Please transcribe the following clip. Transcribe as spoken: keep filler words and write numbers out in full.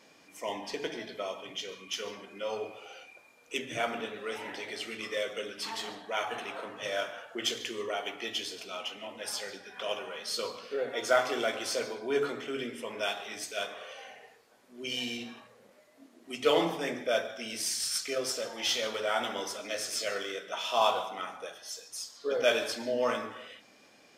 from typically developing children, children with no impairment in arithmetic, is really their ability to rapidly compare which of two Arabic digits is larger, not necessarily the dot array. So right. exactly like you said, what we're concluding from that is that we we don't think that these skills that we share with animals are necessarily at the heart of math deficits, right. but that it's more in